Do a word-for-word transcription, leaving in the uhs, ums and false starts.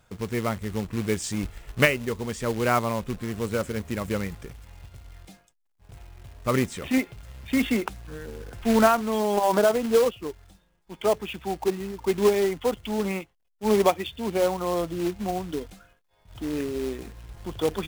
poteva anche concludersi meglio, come si auguravano tutti i tifosi della Fiorentina, ovviamente. Fabrizio. Sì, sì, sì, eh, fu un anno meraviglioso, purtroppo ci fu quegli, quei due infortuni, uno di Batistuta e uno di Edmundo, che purtroppo